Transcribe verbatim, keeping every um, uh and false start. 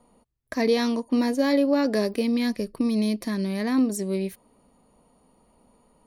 Kalyango ku mazaalibwa ge ag'emyaka ekkumi n'etaano yalambuzibwa ebifo